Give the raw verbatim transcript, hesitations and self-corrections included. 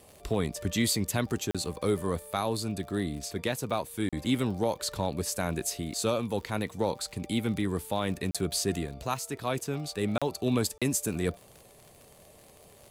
point, producing temperatures of over a thousand degrees. Forget about food, even rocks can't withstand its heat. Certain volcanic rocks can even be refined into obsidian. Plastic items, they melt almost instantly.